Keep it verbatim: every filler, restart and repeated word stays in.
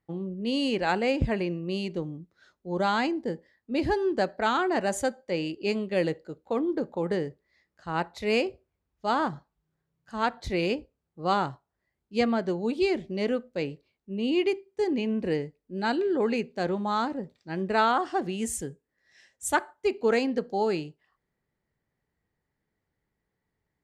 நீர் அலைகளின் மீதும் உராய்ந்து மிகுந்த பிராண ரசத்தை எங்களுக்கு கொண்டு கொடு. காற்றே வா, காற்றே வா, எமது உயிர் நெருப்பை நீடித்து நின்று நல்லொளி தருமாறு நன்றாக வீசு. சக்தி குறைந்து போய்